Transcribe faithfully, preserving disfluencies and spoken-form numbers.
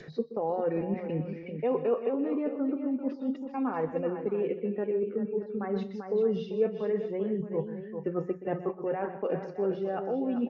consultório, enfim. Eu eu eu não iria tanto para um curso de psicanálise, mas eu teria eu tentaria ir para um curso mais de psicologia, por exemplo, se você quiser procurar po psicologia ou em